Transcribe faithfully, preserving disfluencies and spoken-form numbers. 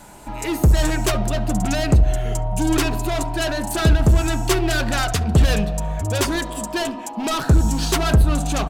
Ist der Hinterbrette blind? Du lebst doch deine Zeile von dem Kindergartenkind. Was willst du denn machen, du Schwarzlustschau?